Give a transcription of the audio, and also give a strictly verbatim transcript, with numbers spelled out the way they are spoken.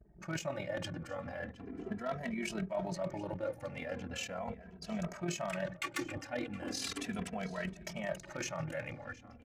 push on the edge of the drum head. The drum head usually bubbles up a little bit from the edge of the shell, so I'm going to push on it and tighten this to the point where I can't push on it anymore.